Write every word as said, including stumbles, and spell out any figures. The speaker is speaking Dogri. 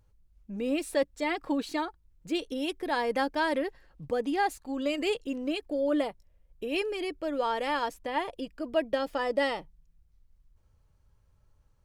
में सच्चैं खुश आं जे एह् कराए दा घर बधिया स्कूलें दे इन्ने कोल ऐ। एह् मेरे परोआरै आस्तै इक बड्डा फायदा ऐ।